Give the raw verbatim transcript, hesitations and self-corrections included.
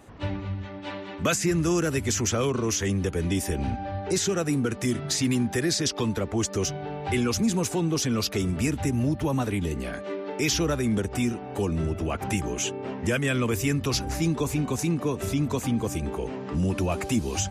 Va siendo hora de que sus ahorros se independicen. Es hora de invertir sin intereses contrapuestos en los mismos fondos en los que invierte Mutua Madrileña. Es hora de invertir con Mutuactivos. Llame al novecientos, cinco cinco cinco, cinco cinco cinco. Mutuactivos.